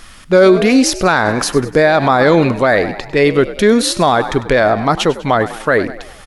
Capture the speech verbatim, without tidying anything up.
Though these planks would bear my own weight, they were too slight to bear much of my freight.